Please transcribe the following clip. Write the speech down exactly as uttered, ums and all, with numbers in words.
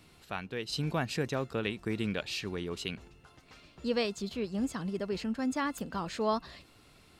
反对新冠社交隔离规定的示威游行。一位极具影响力的卫生专家警告说，